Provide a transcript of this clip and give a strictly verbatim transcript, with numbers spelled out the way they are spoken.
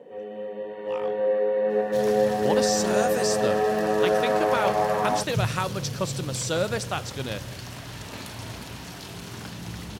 Wow. What a service, though. Like, think about... I'm just thinking about how much customer service that's going to...